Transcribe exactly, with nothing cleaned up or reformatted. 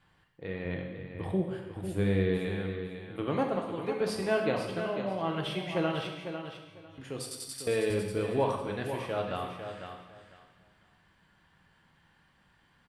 וכו', ובאמת אנחנו עובדים בסינרגיה, אנחנו שנינו אנשים של אנשים של אנשים שעושים ברוח, בנפש האדם.